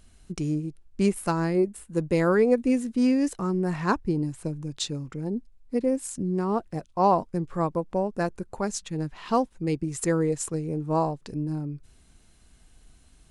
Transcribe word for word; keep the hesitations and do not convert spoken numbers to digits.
Indeed, besides the bearing of these views on the happiness of the children, it is not at all improbable that the question of health may be seriously involved in them.